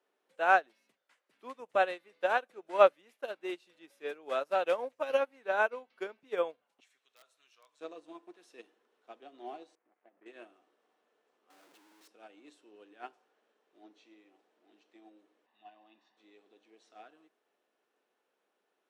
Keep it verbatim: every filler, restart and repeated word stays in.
detalhes. Tudo para evitar que o Boa Vista deixe de ser o azarão para virar o campeão. Dificuldades nos jogos elas vão acontecer. Cabe a nós saber administrar isso, olhar onde, onde tem um maior índice de erro do adversário.